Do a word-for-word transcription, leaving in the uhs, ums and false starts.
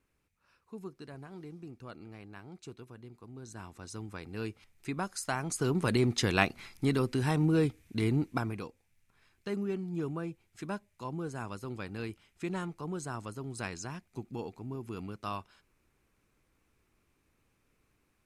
Khu vực từ Đà Nẵng đến Bình Thuận ngày nắng, chiều tối và đêm có mưa rào và dông vài nơi. Phía Bắc sáng sớm và đêm trời lạnh, nhiệt độ từ hai mươi đến ba mươi độ. Tây Nguyên nhiều mây, phía Bắc có mưa rào và dông vài nơi, phía Nam có mưa rào và dông rải rác, cục bộ có mưa vừa mưa to.